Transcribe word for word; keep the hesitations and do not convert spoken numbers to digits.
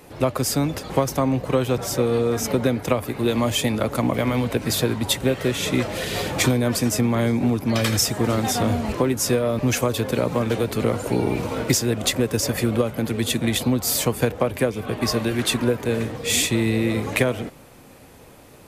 Dacă sunt, cu asta am încurajat să scădem traficul de mașini, dacă am avea mai multe piste de biciclete și, și noi ne-am simțit mai mult mai în siguranță. Poliția nu-și face treaba în legătură cu piste de biciclete să fiu doar pentru bicicliști. Mulți șoferi parchează pe piste de biciclete și chiar